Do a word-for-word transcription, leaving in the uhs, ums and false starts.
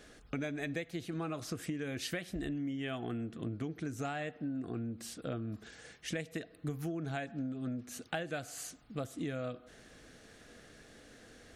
Und dann entdecke ich immer noch so viele Schwächen in mir und, und dunkle Seiten und ähm, schlechte Gewohnheiten und all das, was ihr